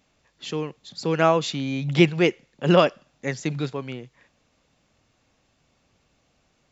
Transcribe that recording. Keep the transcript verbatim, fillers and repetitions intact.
so so now she gain weight a lot and same goes for me